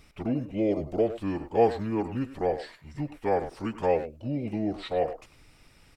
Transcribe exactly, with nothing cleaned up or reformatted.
Trúmglór, brotir, gasnir, nitras, zúktar, frikal, gúldur, sart.